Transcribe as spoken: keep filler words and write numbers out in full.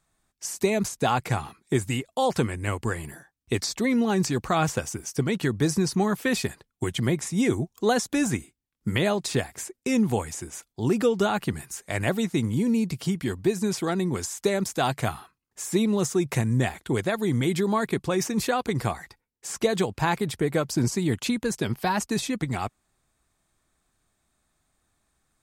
Stamps dot com is the ultimate no-brainer. It streamlines your processes to make your business more efficient, which makes you less busy. Mail checks, invoices, legal documents, and everything you need to keep your business running with Stamps dot com. Seamlessly connect with every major marketplace and shopping cart. Schedule package pickups and see your cheapest and fastest shipping options.